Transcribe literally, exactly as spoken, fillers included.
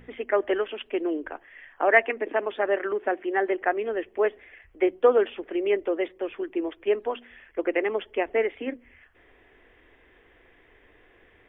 y cautelosos que nunca. Ahora que empezamos a ver luz al final del camino, después de todo el sufrimiento de estos últimos tiempos, lo que tenemos que hacer es ir